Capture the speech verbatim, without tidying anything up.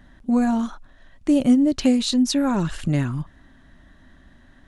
Well, the invitations are off now.